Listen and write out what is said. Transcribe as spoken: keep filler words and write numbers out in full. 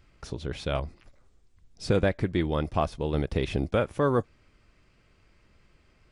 pixels or so. So that could be one possible limitation. But for